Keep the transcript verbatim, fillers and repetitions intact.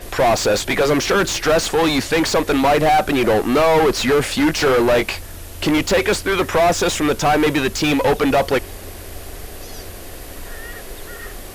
process, because I'm sure it's stressful. You think something might happen, you don't know, it's your future. Like, can you take us through the process from the time maybe the team opened up like